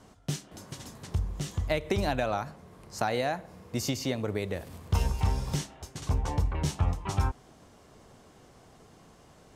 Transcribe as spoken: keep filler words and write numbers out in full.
Acting adalah saya di sisi yang berbeda.